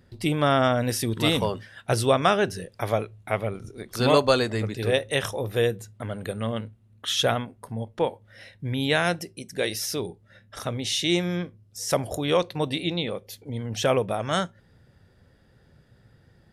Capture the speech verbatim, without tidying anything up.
הנשיאותיים. נכון. אז הוא אמר את זה, אבל, אבל זה כמו, לא בא לידי ביטוי. תראה איך עובד המנגנון שם כמו פה. מיד התגייסו חמישים סמכויות מודיעיניות מממשל אובמה,